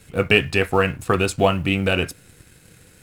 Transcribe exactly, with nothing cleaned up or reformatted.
a bit different for this one, being that it's